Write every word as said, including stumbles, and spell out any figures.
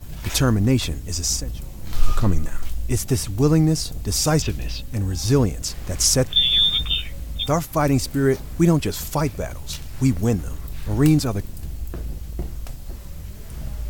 Determination is essential in overcoming them. It's this willingness, decisiveness, and resilience that sets... With our fighting spirit, we don't just fight battles, we win them. Marines are the...